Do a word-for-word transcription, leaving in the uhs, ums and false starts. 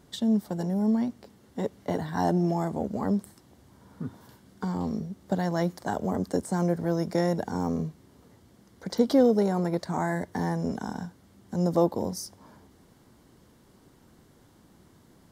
For the newer mic, it, it had more of a warmth, hmm. um, but I liked that warmth. It sounded really good, um, particularly on the guitar and, uh, and the vocals.